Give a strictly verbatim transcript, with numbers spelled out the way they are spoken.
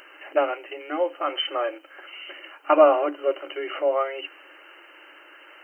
Tellerrand hinaus anschneiden. Aber heute soll es natürlich vorrangig